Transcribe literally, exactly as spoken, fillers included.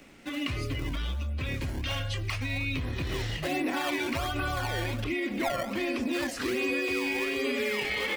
And how you don't know how to keep your business clean.